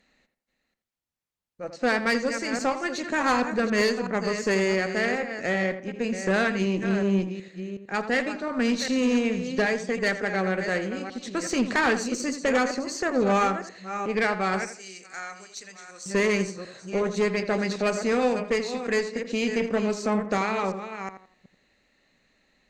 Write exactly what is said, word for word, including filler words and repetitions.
Mas assim, só uma dica rápida mesmo para você até é, ir pensando e, e até eventualmente dar essa ideia para a galera daí, que tipo assim, cara, se vocês pegassem um celular e gravassem a rotina de vocês, ou de eventualmente falar assim, ô, oh, peixe fresco aqui, tem promoção tal,